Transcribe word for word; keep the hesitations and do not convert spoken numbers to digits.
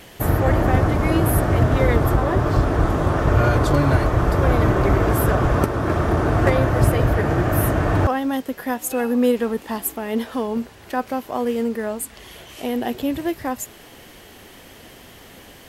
forty-five degrees, and here it's how much? Uh, twenty-nine. twenty-nine degrees, so praying for safe roads. So I'm at the craft store. We made it over the past fine home. Dropped off Ollie and the girls, and I came to the craft